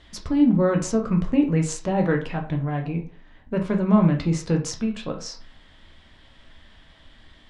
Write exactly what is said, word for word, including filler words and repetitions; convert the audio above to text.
His plain words so completely staggered Captain Wragge that for the moment he stood speechless.